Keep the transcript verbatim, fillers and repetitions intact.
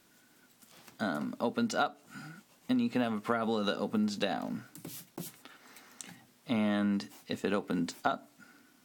um, opens up, and you can have a parabola that opens down. And if it opens up,